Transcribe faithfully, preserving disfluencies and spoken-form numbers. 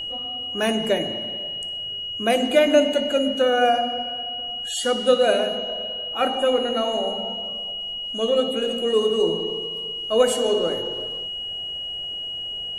Mankind. Mankind ಅಂತಕ್ಕಂಥ ಶಬ್ದದ ಅರ್ಥವನ್ನು ನಾವು ಮೊದಲು ತಿಳಿದುಕೊಳ್ಳುವುದು ಅವಶ್ಯವಾಗಿದೆ.